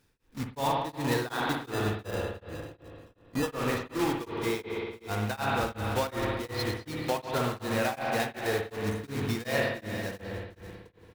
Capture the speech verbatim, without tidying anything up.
ipotesi nell'ambito del test. Io non escludo che andando al di fuori del P S C possano generarsi anche delle condizioni diverse di intervento.